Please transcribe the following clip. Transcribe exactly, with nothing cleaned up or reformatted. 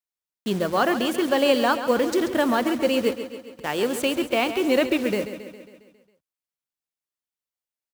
இந்த வாரம் டீசல் விலையெல்லாம் குறைஞ்சிருக்கிற மாதிரி தெரியுது. தயவு செய்து டேங்கை நிரப்பி விடு.